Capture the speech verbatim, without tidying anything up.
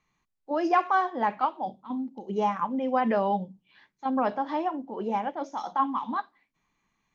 Cuối dốc á, là có một ông cụ già ổng đi qua đường, xong rồi tao thấy ông cụ già đó tao sợ tao ỏng á.